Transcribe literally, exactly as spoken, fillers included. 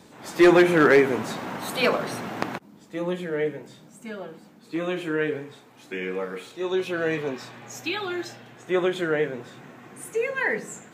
Steelers or Ravens? Steelers. Steelers or Ravens? Steelers. Steelers or Ravens? Steelers. Steelers or Ravens? Steelers. Steelers or Ravens? Steelers.